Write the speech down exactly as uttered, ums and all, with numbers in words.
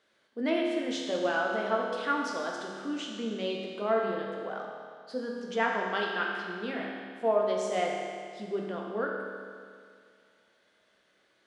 When they had finished their well, they held a council as to who should be made the guardian of the well, so that the jackal might not come near it, for, they said, he would not work.